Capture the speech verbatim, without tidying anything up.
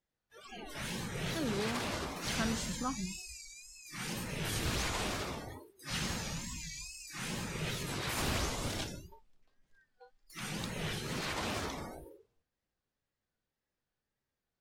Hallo. Kann ich nicht machen.